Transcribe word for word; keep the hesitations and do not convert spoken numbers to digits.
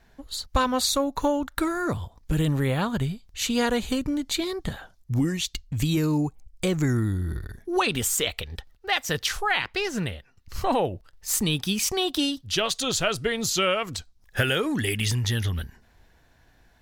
I'm a so-called girl. But in reality, she had a hidden agenda. Worst V O ever. Wait a second. That's a trap, isn't it? Oh, sneaky, sneaky. Justice has been served. Hello, ladies and gentlemen.